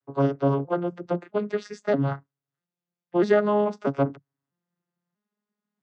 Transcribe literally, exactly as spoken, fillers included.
Sobre todo cuando te toque cualquier sistema, pues ya no está tanto.